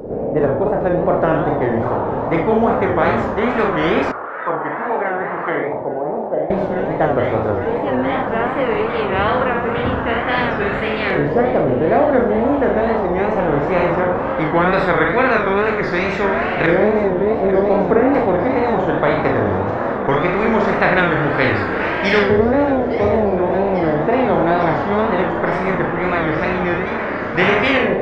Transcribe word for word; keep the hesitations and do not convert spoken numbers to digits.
de las cosas tan importantes que hizo, de cómo este país es lo que es, porque tuvo grandes mujeres, como esta y tantas otras. Es una frase de que la obra feminista está en su enseñanza. Exactamente, la obra feminista está en la enseñanza, lo decía ella, y cuando se recuerda todo lo que se hizo, realmente lo comprende por qué tenemos el país que tenemos, porque tuvimos estas grandes mujeres. Y lo coronaron con una entrega, una donación del expresidente Julio Mario Sanguinetti de lo que era